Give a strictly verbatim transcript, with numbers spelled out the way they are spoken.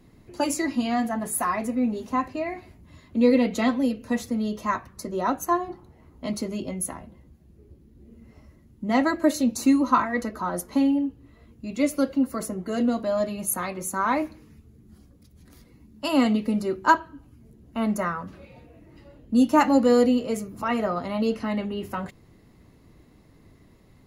Place your hands on the sides of your kneecap here, and you're going to gently push the kneecap to the outside and to the inside. Never pushing too hard to cause pain. You're just looking for some good mobility side to side. And you can do up and down. Kneecap mobility is vital in any kind of knee function.